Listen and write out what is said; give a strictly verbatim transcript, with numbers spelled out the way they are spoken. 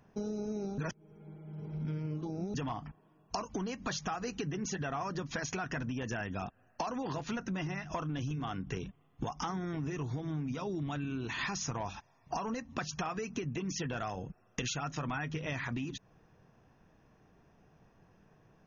जमा और उन्हें पछतावे के दिन से डराओ जब फैसला कर दिया जाएगा और वो गफलत में हैं और नहीं मानते। व अंज़िरहुम यौमल हसरह और उन्हें पछतावे के दिन से डराओ। इरशाद फरमाया कि ए हबीब